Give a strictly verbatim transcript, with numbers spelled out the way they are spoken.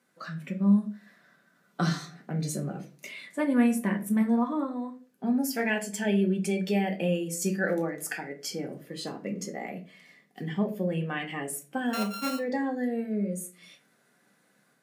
comfortable. Oh, I'm just in love. So anyways, that's my little haul. Almost forgot to tell you, we did get a Secret Awards card too for shopping today. And hopefully mine has five hundred dollars.